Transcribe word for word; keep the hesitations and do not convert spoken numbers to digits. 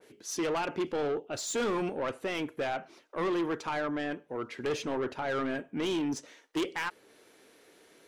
See, a lot of people assume or think that early retirement or traditional retirement means the